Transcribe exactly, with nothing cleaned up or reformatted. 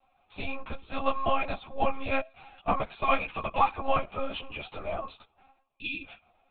seen Godzilla minus one yet? I'm excited for the black and white version just announced. Eve.